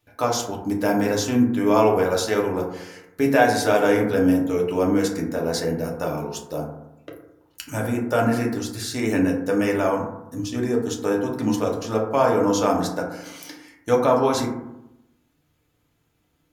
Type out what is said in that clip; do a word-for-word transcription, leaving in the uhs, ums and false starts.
kasvut, mitä meillä syntyy alueella seudulla, pitäisi saada implementoitua myöskin tällaiseen data-alustaan. Mä viittaan erityisesti siihen, että meillä on esimerkiksi yliopistojen ja tutkimuslaitoksilla paljon osaamista, joka voisi